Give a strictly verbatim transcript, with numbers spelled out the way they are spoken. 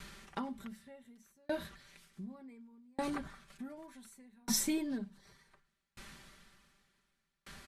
entre frères et sœurs, mon et Moniane plonge ses racines